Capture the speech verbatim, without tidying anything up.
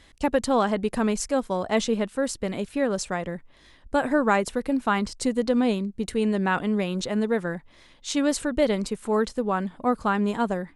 Capitola had become as skillful as she had first been a fearless rider, but her rides were confined to the domain between the mountain range and the river. She was forbidden to ford the one or climb the other.